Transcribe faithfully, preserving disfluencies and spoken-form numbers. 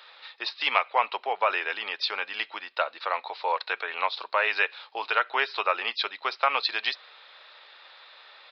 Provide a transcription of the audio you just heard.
e stima quanto può valere l'iniezione di liquidità di Francoforte per il nostro paese. Oltre a questo, dall'inizio di quest'anno si registra